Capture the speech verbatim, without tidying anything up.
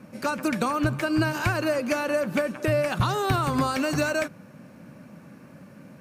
कत डॉन तन्ना अरे गरे फेटे हाँ मान जर